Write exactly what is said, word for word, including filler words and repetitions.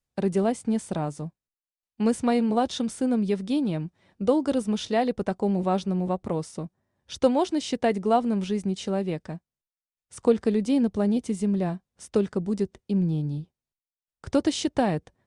родилась не сразу. Мы с моим младшим сыном Евгением долго размышляли по такому важному вопросу, что можно считать главным в жизни человека. Сколько людей на планете Земля, столько будет и мнений. Кто-то считает,